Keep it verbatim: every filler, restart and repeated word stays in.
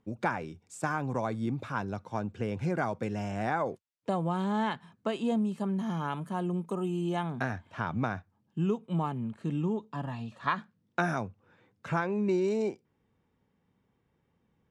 อู๋ไก่สร้างรอยยิ้มผ่านละครเพลงให้เราไปแล้วแต่ว่าป้าเอี้ยงมีคำถามค่ะลุงเกรียงอ่ะถามมาลูกม่อนคือลูกอะไรคะอ้าวครั้งนี้